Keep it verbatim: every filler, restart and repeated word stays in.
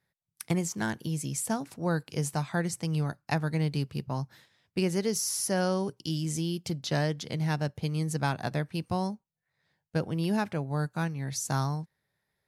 And it's not easy. Self-work is the hardest thing you are ever going to do, people, because it is so easy to judge and have opinions about other people. But when you have to work on yourself,